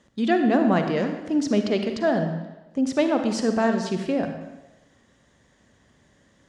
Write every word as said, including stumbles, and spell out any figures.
You don't know, my dear. Things may take a turn. Things may not be so bad as you fear.